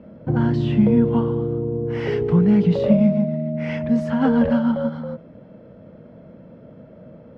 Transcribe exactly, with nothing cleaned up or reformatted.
아쉬워 보내기 싫은 사람